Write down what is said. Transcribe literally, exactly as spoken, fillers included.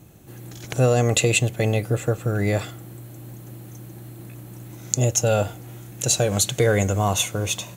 The Lamentations by Nigriffer Faria. It's, uh, decided wants to bury in the moss first.